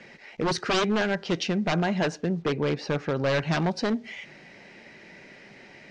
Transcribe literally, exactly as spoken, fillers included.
It was created in our kitchen by my husband, big wave surfer Laird Hamilton.